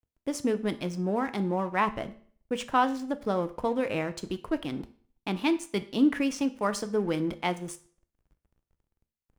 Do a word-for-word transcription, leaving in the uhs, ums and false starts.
This movement is more and more rapid, which causes the flow of colder air to be quickened, and hence the increasing force of the wind as the